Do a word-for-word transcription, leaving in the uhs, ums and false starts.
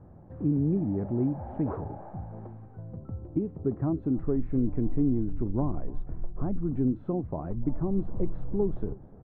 immediately fatal. If the concentration continues to rise, hydrogen sulfide becomes explosive